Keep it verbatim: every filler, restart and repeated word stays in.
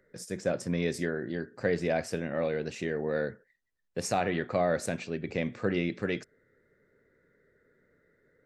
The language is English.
sticks out to me is your your crazy accident earlier this year where the side of your car essentially became pretty pretty